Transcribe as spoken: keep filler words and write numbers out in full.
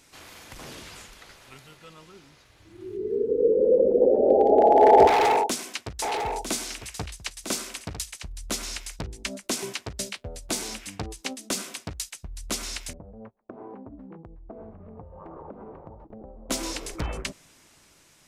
Loser's gonna lose.